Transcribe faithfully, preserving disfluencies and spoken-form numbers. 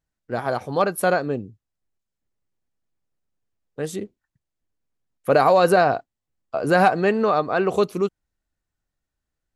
راح الحمار اتسرق منه، ماشي، فراح هو زهق زهق منه، قام قال له خد فلوس